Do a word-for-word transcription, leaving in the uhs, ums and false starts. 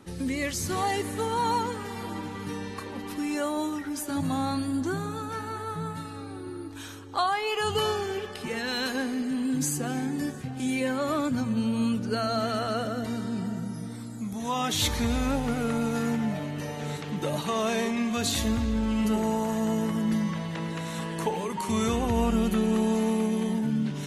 Bir sayfa kopuyor zamandan, ayrılırken sen yanımda. Bu aşkın daha en başından korkuyordum.